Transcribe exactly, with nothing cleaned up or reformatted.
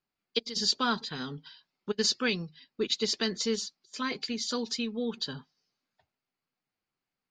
It is a spa town, with a spring which dispenses slightly salty water.